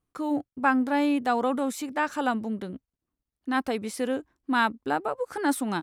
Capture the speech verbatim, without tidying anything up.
खौ बांद्राय दावराव दावसि दाखालाम बुंदों, नाथाय बिसोरो माब्लाबाबो खोनासङा।